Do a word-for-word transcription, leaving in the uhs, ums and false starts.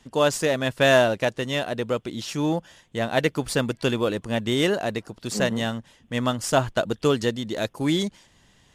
Kuasa M F L katanya ada beberapa isu yang ada keputusan betul dibuat oleh pengadil, ada keputusan mm-hmm. yang memang sah tak betul jadi diakui.